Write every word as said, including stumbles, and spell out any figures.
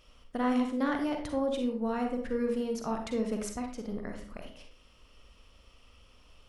But I have not yet told you why the Peruvians ought to have expected an earthquake.